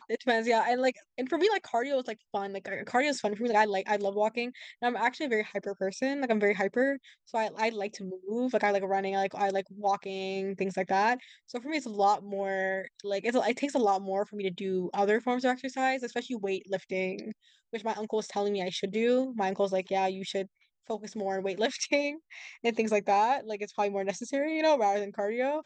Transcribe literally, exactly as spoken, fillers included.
It depends, yeah. And like, and for me, like cardio is like fun. Like cardio is fun for me. Like I like, I love walking. And I'm actually a very hyper person. Like I'm very hyper, so I I like to move. Like I like running. I like I like walking, things like that. So for me, it's a lot more like it's a, it takes a lot more for me to do other forms of exercise, especially weightlifting, which my uncle is telling me I should do. My uncle's like, yeah, you should focus more on weightlifting and things like that. Like it's probably more necessary, you know, rather than cardio.